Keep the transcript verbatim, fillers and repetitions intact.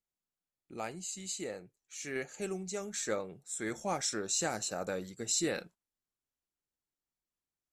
兰溪县是黑龙江省绥化市下辖的一个县。